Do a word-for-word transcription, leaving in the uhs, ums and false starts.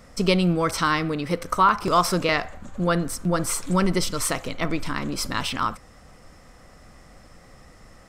to getting more time when you hit the clock, you also get one, one, one additional second every time you smash an object.